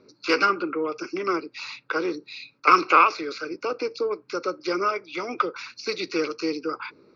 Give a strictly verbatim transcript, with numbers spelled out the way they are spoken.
Jedam to do at nimari kare tam tas yo sarita te to tata jana yonk sijitero terido